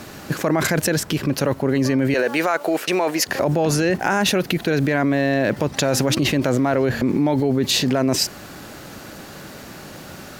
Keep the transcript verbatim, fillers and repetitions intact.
W formach harcerskich my co roku organizujemy wiele biwaków, zimowisk, obozy, a środki, które zbieramy podczas właśnie Święta Zmarłych mogą być dla nas